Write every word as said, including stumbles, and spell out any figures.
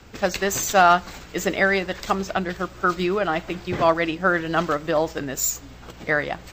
because this uh, is an area that comes under her purview, and I think you've already heard a number of bills in this area.